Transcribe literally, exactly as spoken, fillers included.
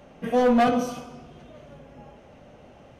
Four months